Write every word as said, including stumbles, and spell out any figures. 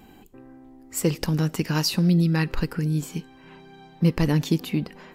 C'est le temps d'intégration minimale préconisé. Mais pas d'inquiétude,